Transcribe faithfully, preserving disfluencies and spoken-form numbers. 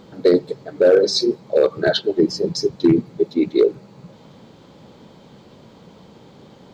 contained embarrassing or nationally sensitive material.